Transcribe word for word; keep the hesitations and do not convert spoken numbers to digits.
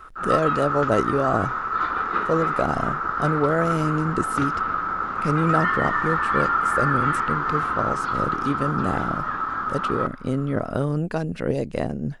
Daredevil that you are, full of guile, unwearying in deceit, can you not drop your tricks and your instinctive falsehood even now that you are in your own country again?